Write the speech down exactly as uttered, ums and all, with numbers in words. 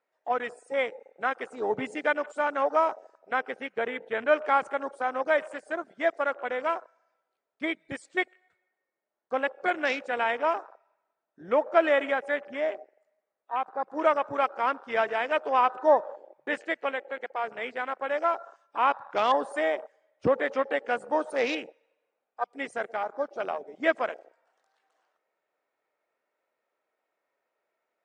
और इससे ना किसी ओबीसी का नुकसान होगा, ना किसी गरीब जनरल कास्ट का नुकसान होगा। इससे सिर्फ ये फर्क पड़ेगा कि डिस्ट्रिक्ट कलेक्टर नहीं चलाएगा, लोकल एरिया से ये आपका पूरा का पूरा काम किया जाएगा। तो आपको डिस्ट्रिक्ट कलेक्टर के पास नहीं जाना पड़ेगा, आप गांव से, छोटे छोटे कस्बों से ही अपनी सरकार को चलाओगे। ये फर्क है।